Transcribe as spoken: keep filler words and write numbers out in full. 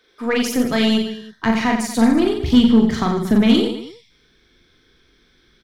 recently I've had so many people come for me